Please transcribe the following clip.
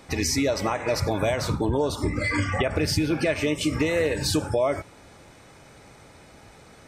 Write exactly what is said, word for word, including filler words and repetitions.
Entre si, as máquinas conversam conosco e é preciso que a gente dê suporte.